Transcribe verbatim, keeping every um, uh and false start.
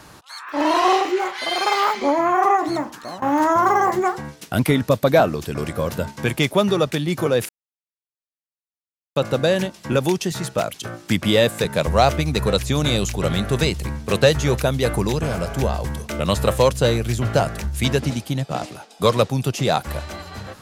Anche il pappagallo te lo ricorda, perché quando la pellicola è fatta bene, la voce si sparge. P P F, car wrapping, decorazioni e oscuramento vetri. Proteggi o cambia colore alla tua auto. La nostra forza è il risultato. Fidati di chi ne parla. Gorla punto C H